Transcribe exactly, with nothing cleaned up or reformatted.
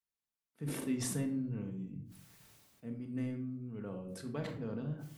fifty Cent rồi Eminem rồi đồ Tupac rồi đó.